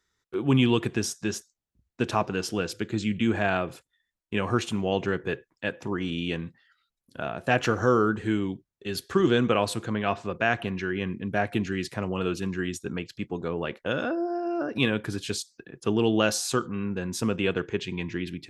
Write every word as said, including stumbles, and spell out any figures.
when you look at this, this, the top of this list, because you do have, you know, Hurston Waldrep at, at three, and uh, Thatcher Hurd, who is proven, but also coming off of a back injury, and, and back injury is kind of one of those injuries that makes people go like, uh, you know, cause it's just, it's a little less certain than some of the other pitching injuries we